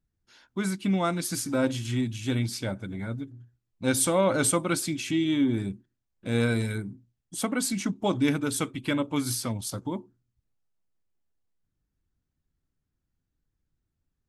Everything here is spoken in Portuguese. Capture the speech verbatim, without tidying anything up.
Coisa que não há necessidade de, de gerenciar, tá ligado? É só, é só para sentir, é, só para sentir o poder da sua pequena posição, sacou?